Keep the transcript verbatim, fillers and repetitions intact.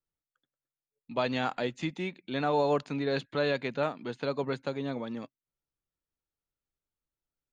Baina, aitzitik, lehenago agortzen dira sprayak eta, bestelako prestakinak baino.